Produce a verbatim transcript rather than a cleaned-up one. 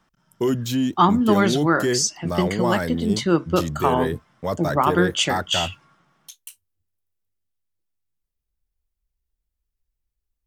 Omlor's works have been collected into a book called The Robber Church.